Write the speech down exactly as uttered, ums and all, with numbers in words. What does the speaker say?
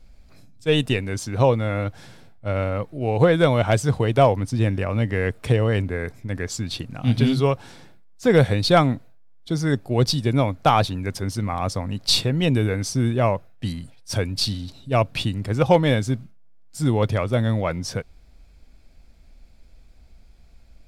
这一点的时候呢，呃，我会认为还是回到我们之前聊那个 K O L 的那个事情啊，嗯、就是说这个很像就是国际的那种大型的城市马拉松，你前面的人是要比成绩要拼，可是后面的是自我挑战跟完成。